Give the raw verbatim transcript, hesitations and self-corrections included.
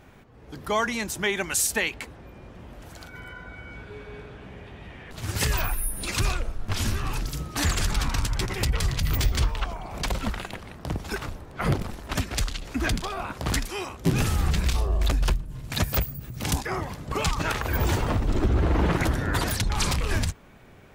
The Guardians made a mistake.